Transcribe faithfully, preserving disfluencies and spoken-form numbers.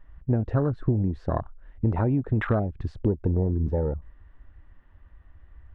Now tell us whom you saw, and how you contrived to split the Norman's arrow.